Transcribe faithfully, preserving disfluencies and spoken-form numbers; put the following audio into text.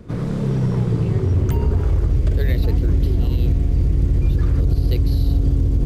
thirty-nine, thirteen, six,